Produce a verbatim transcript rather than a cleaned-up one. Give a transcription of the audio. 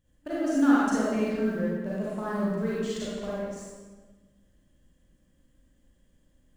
But it was not till eight hundred that the final breach took place.